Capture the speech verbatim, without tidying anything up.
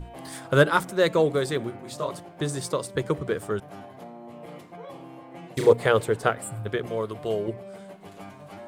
And then after their goal goes in, we, we start to, business starts to pick up a bit for us. More counter attacks and a bit more of the ball.